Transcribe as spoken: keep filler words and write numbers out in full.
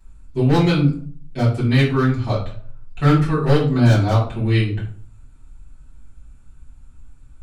The woman at the neighboring hut turned her old man out to weed.